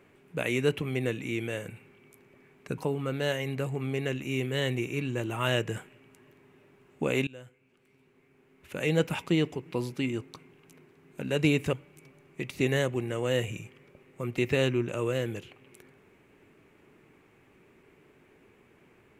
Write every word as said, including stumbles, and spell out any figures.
بعيدة من الإيمان، كقوم ما عندهم من الإيمان إلا العادة، وإلا فأين تحقيق التصديق الذي ثم اجتناب النواهي وامتثال الأوامر